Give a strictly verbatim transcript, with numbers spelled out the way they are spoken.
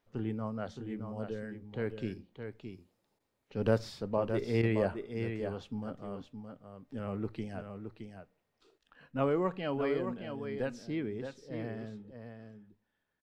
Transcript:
actually known as the modern Turkey. Turkey. So that's about so that's the area about the area that he was, uh, was uh, you know looking at. You know, looking at. Now we're working our way, in, working in, our way in that series, that series and, and